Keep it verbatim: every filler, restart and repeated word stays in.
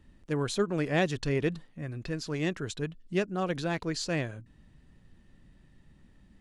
They were certainly agitated and intensely interested, yet not exactly sad.